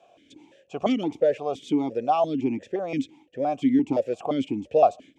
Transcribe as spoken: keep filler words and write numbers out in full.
to product specialists who have the knowledge and experience to answer your toughest questions. Plus,